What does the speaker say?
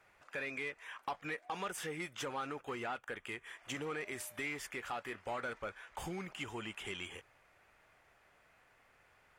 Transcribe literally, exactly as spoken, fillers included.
करेंगे अपने अमर शहीद जवानों को याद करके जिन्होंने इस देश के खातिर बॉर्डर पर खून की होली खेली है।